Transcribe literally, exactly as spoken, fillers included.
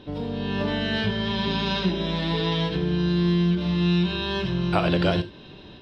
Aalagaan